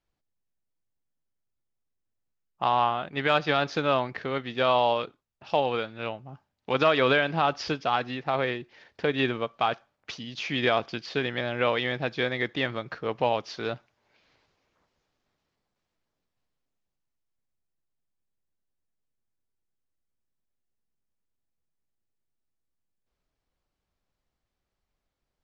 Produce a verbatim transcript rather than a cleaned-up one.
啊，你比较喜欢吃那种壳比较厚的那种吗？我知道有的人他吃炸鸡，他会特地的把把皮去掉，只吃里面的肉，因为他觉得那个淀粉壳不好吃。